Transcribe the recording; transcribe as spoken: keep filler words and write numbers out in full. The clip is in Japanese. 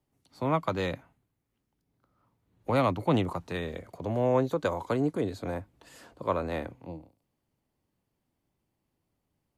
その中で親がどこにいるかって子供にとっては分かりにくいんですよね。だからね、うん、